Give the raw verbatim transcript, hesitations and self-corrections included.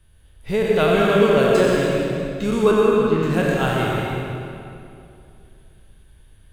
हे तामिळनाडू राज्यातील तिरुवल्लूर जिल्ह्यात आहे.